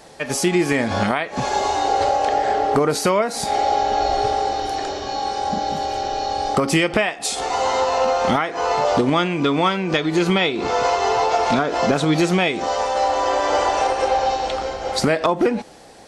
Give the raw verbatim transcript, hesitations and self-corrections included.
Get the C Ds in, alright? Go to source. Go to your patch. Alright? The one the one that we just made. Alright? That's what we just made. Select open.